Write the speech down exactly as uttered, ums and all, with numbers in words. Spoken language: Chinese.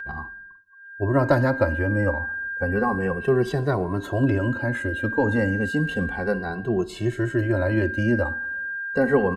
啊。我不知道大家感觉没有，感觉到没有？就是现在我们从零开始去构建一个新品牌的难度其实是越来越低的，但是我们